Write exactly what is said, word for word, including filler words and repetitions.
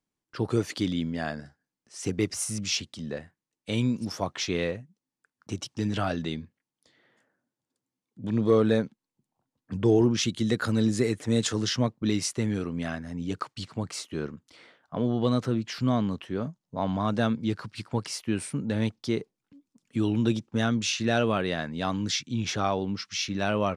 Çok öfkeliyim yani. Sebepsiz bir şekilde. En ufak şeye tetiklenir hâldeyim. Bunu böyle doğru bir şekilde kanalize etmeye çalışmak bile istemiyorum yani. Hani yakıp yıkmak istiyorum. Ama bu bana tabii ki şunu anlatıyor. Lan madem yakıp yıkmak istiyorsun demek ki yolunda gitmeyen bir şeyler var yani. Yanlış inşa olmuş bir şeyler var